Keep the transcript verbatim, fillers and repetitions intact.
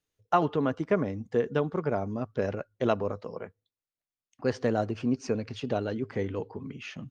automaticamente da un programma per elaboratore. Questa è la definizione che ci dà la U K Law Commission.